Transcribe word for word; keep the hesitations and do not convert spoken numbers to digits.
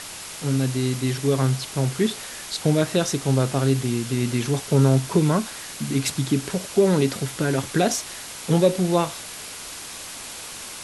on a des, des joueurs un petit peu en plus. Ce qu'on va faire, c'est qu'on va parler des, des, des joueurs qu'on a en commun, expliquer pourquoi on les trouve pas à leur place. On va pouvoir